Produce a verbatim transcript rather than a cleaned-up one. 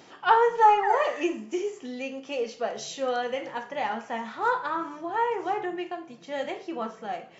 I was like what is this linkage but sure then after that I was like !huh! um why why don't become teacher then he was like